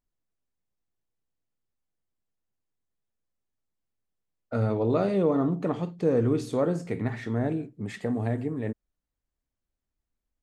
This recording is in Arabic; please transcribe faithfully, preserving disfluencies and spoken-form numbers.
أه والله، وانا ممكن احط لويس سواريز كجناح شمال مش كمهاجم، لان